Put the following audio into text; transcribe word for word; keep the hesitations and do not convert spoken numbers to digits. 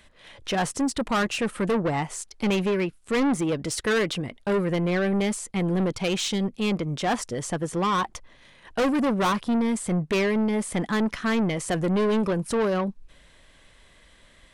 Justin's departure for the West, and a very frenzy of discouragement over the narrowness and limitation and injustice of his lot, over the rockiness and barrenness and unkindness of the New England soil,